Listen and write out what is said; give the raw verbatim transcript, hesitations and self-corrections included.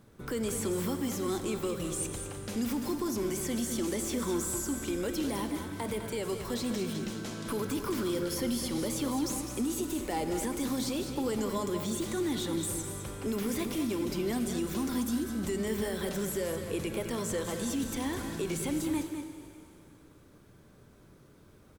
Connaissons vos besoins et vos risques. Nous vous proposons des solutions d'assurance souples et modulables, adaptées à vos projets de vie. Pour découvrir nos solutions d'assurance, n'hésitez pas à nous interroger ou à nous rendre visite en agence. Nous vous accueillons du lundi au vendredi, de neuf heures à douze heures et de quatorze heures à dix-huit heures, et le samedi matin.